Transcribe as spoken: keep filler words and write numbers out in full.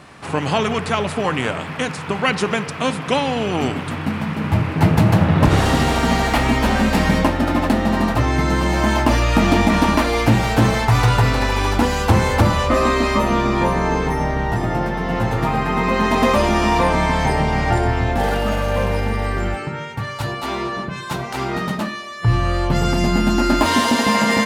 From Hollywood, California, it's the Regiment of Gold.